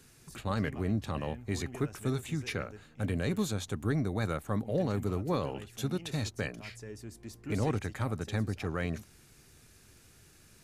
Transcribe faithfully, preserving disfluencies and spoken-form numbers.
Climate Wind Tunnel is equipped for the future and enables us to bring the weather from all over the world to the test bench. In order to cover the temperature range